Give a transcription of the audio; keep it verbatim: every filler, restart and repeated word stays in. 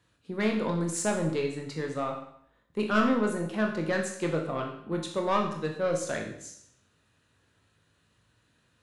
He reigned only seven days in Tirzah. The army was encamped against Gibbethon, which belonged to the Philistines.